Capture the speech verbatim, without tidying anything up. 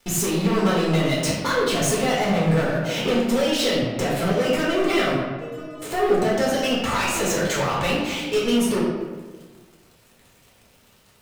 See your money minute. I'm Jessica Eninger. Inflation definitely coming down. Fool, that doesn't mean prices are dropping. It means the